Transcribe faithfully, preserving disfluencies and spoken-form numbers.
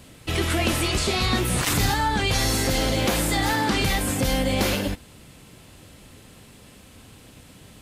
A crazy chance. So yesterday, so yesterday.